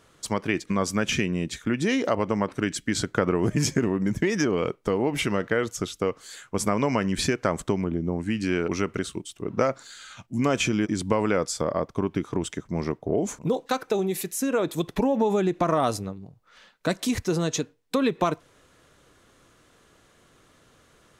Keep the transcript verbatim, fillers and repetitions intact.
смотреть на значение этих людей, а потом открыть список кадрового резерва Медведева, то, в общем, окажется, что в основном они все там в том или ином виде уже присутствуют, да. Начали избавляться от крутых русских мужиков. Ну, как-то унифицировать, вот пробовали по-разному. Каких-то, значит, то ли партий